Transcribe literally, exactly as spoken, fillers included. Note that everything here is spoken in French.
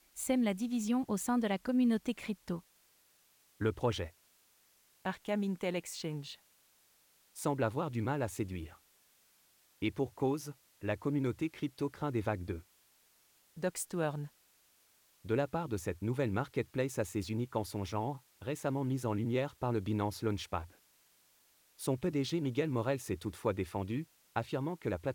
sème la division au sein de la communauté crypto. Le projet Arkham Intel Exchange semble avoir du mal à séduire. Et pour cause, la communauté crypto craint des vagues de Doxturn. De la part de cette nouvelle marketplace assez unique en son genre, récemment mise en lumière par le Binance Launchpad. Son P D G Miguel Morel s'est toutefois défendu, affirmant que la plateforme